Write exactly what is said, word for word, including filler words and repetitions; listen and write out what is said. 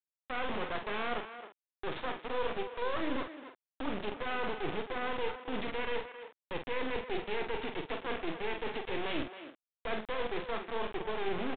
salmo Dakar ko safrorde ɓoyndu udditaandu e hitaande ujunere e temedde jeetati e capanɗe jeetati e nayi caggal ɓe safrorde boro hu